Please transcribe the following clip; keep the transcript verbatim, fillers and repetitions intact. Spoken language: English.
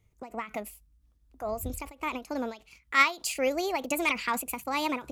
like lack of goals and stuff like that. And I told him, I'm like, I truly, like, it doesn't matter how successful I am. I don't think